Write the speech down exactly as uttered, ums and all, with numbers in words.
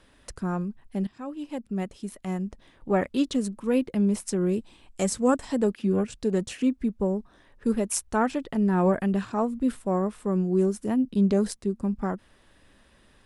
come and how he had met his end were each as great a mystery as what had occurred to the three people who had started an hour and a half before from Willesden in those two compartments.